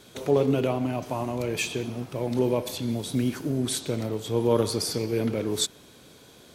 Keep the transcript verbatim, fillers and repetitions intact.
Odpoledne, dámy a pánové, ještě jednou ta omluva přímo z mých úst, ten rozhovor se Silviem Berlusconim.